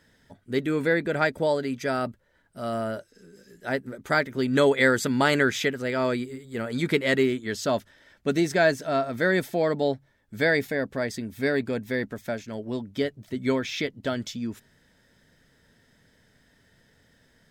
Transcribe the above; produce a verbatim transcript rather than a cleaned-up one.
They do a very good, high-quality job. Uh, I, practically no errors. Some minor shit. It's like, oh, you, you know, and you can edit it yourself. But these guys uh, are very affordable, very fair pricing, very good, very professional. Will get the, your shit done to you.